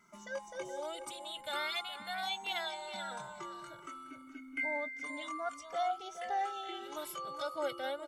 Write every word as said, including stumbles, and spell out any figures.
お家に帰りたいにゃ。お家にお持ち帰りしたい。今すぐカフェタイム